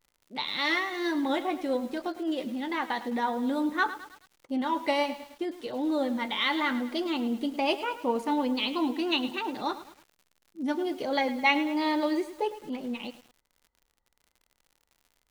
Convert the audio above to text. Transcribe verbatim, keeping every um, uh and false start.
đã mới ra trường chưa có kinh nghiệm thì nó đào tạo từ đầu lương thấp thì nó ok. Chứ kiểu người mà đã làm một cái ngành kinh tế khác rồi xong rồi nhảy qua một cái ngành khác nữa, giống như kiểu là đang logistics lại nhảy